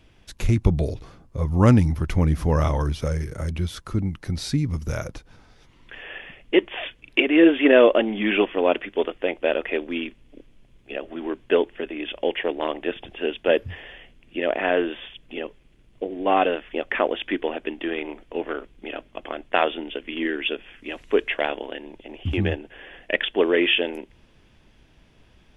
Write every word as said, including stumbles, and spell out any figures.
capable of running for twenty-four hours. I, I just couldn't conceive of that. It's it is, you know, unusual for a lot of people to think that, okay, we, you know, we were built for these ultra long distances, but, you know, as, you know, a lot of, you know, countless people have been doing over, you know, upon thousands of years of, you know, foot travel and, and human mm-hmm. exploration,